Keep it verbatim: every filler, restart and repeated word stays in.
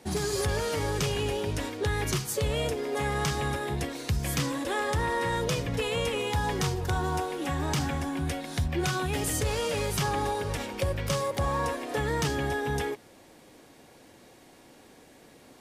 눈물이 마주친 날 사랑이 피어난 거야. 너의 시선 끝에 닿은